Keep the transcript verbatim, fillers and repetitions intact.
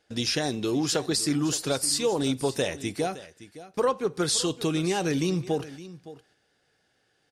dicendo, usa questa illustrazione ipotetica proprio per sottolineare l'importanza